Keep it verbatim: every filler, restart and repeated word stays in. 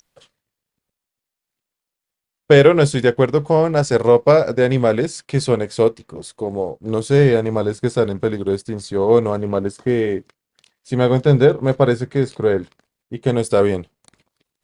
Pero no estoy de acuerdo con hacer ropa de animales que son exóticos, como, no sé, animales que están en peligro de extinción o animales que, si me hago entender, me parece que es cruel y que no está bien.